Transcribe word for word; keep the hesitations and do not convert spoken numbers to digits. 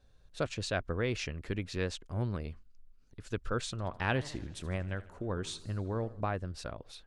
Such a separation could exist only if the personal attitudes ran their course in a world by themselves.